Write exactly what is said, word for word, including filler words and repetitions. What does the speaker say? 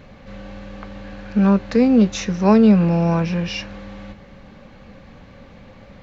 ну ты ничего не можешь